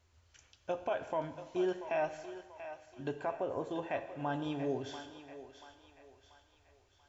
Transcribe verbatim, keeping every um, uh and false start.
Apart from ill health, the couple also had money woes.